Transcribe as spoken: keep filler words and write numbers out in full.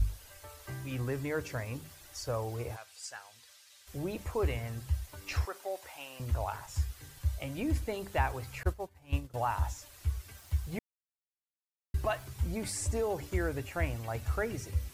We live near a train, so we have sound. We put in triple pane glass. And you think that with triple pane glass, you, but you still hear the train like crazy.